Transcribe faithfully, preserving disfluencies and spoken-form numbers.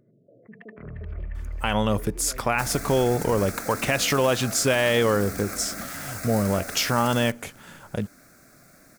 I don't know if it's classical or like orchestral, I should say, or if it's more electronic.